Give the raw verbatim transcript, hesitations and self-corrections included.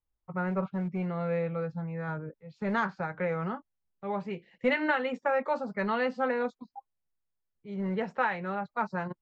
Departamento Argentino de lo de Sanidad, eh, Senasa, creo, ¿no? Algo así. Tienen una lista de cosas que no les sale dos cosas y ya está, y no las pasan.